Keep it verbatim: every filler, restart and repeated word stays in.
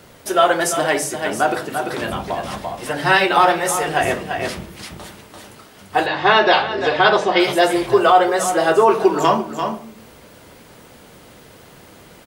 الار ام اس لهي السكن ما بيختلفوا كلهم عن بعض. اذا هاي الار ام اس لها ام. هلا هذا اذا هذا صحيح لازم يكون الار ام اس لهذول كلهم